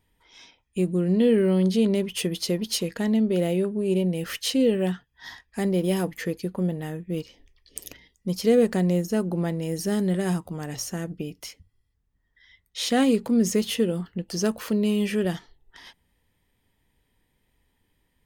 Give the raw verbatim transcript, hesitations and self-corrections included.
Iguru nirirungi riine ebicu bikye bikye kandi embeera y'obwire neefukirira kandi eri aha bucweka ikumi na bubiri. Nikireebeka neeza kuguma neezaanira aha kumara sabiiti. Shaaha ikumi z'ekiro nituza kufuna enjura.